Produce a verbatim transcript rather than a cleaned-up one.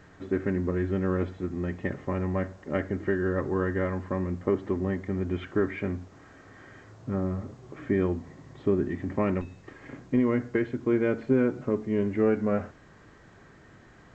If anybody's interested and they can't find them, I, I can figure out where I got them from and post a link in the description uh, field so that you can find them. Anyway, basically that's it. Hope you enjoyed my